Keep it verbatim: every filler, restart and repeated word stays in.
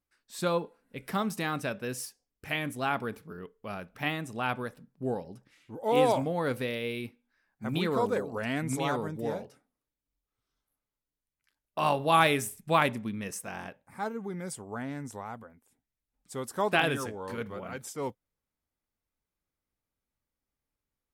So it comes down to this Pan's Labyrinth route, uh, Pan's Labyrinth world oh. is more of a Have mirror we called world, it Rand's Labyrinth world. Yet? Oh, why is why did we miss that? How did we miss Rand's Labyrinth? So it's called that the Mirror is a World, good but one. I'd still